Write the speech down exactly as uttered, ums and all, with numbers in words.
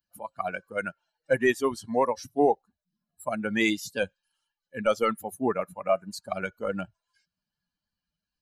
verkallen können. Et is aus Muttersprach von de meeste. En dat is einfach froh, dat wir dat ins Kalle können.